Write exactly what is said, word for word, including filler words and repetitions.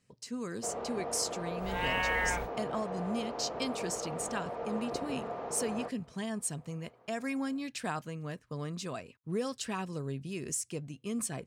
tours to extreme adventures, and all the niche, interesting stuff in between. So you can plan something that everyone you're traveling with will enjoy. Real traveler reviews give the insight